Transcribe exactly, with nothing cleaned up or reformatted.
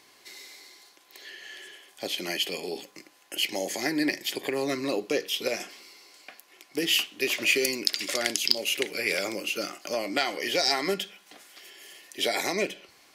That's a nice little small find, isn't it? Look at all them little bits there. This this machine can find small stuff here. What's that? Oh, now is that hammered? Is that hammered?